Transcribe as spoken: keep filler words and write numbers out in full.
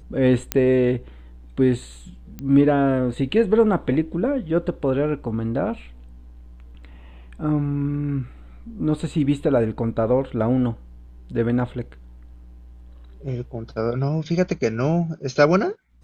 Este, pues mira, si quieres ver una película, yo te podría recomendar. Um, no sé si viste la del Contador, la uno de Ben Affleck. El contador, no, fíjate que no. ¿Está buena?